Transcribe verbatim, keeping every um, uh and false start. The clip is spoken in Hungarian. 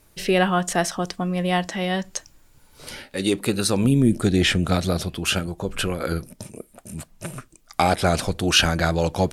Féle hatszázhatvan milliárd helyett. Egyébként ez a mi működésünk átláthatósága kapcsolat, átláthatóságával kapcsolatban